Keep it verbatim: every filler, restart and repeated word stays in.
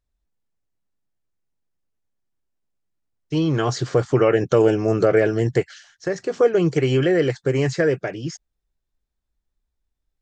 Sí, no, sí fue furor en todo el mundo realmente. ¿Sabes qué fue lo increíble de la experiencia de París?